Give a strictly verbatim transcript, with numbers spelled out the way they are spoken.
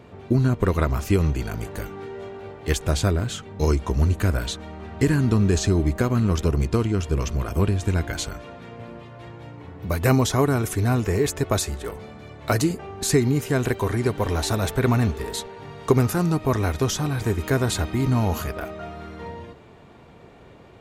una programación dinámica. Estas salas, hoy comunicadas, eran donde se ubicaban los dormitorios de los moradores de la casa. Vayamos ahora al final de este pasillo. Allí se inicia el recorrido por las salas permanentes, comenzando por las dos salas dedicadas a Pino Ojeda.